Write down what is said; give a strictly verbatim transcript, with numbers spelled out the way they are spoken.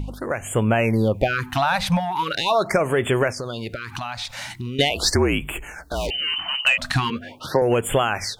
for WrestleMania Backlash. More on our coverage of WrestleMania Backlash next week. Uh, .com forward slash